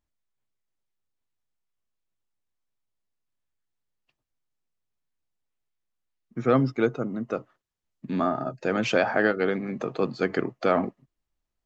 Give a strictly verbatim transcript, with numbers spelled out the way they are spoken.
فعلا مشكلتها ان انت ما بتعملش اي حاجه غير ان انت بتقعد تذاكر وبتاع،